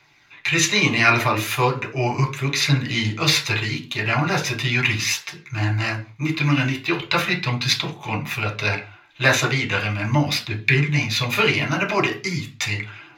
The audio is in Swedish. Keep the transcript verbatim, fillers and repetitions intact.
Kristin är i alla fall född och uppvuxen i Österrike där hon läste till jurist. Men nittonhundranittioåtta flyttade hon till Stockholm för att läsa vidare med masterutbildning som förenade både I T